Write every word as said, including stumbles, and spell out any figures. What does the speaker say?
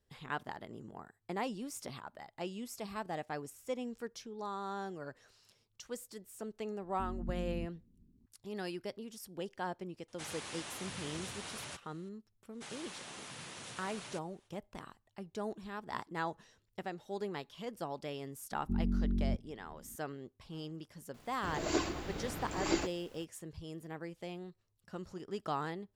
have that anymore. And I used to have that. I used to have that if I was sitting for too long or twisted something the wrong way. You know, you get you just wake up and you get those like aches and pains which just come from aging. I don't get that. I don't have that. Now, if I'm holding my kids all day and stuff, I could get, you know, some pain because of that. But just the everyday aches and pains and everything, completely gone.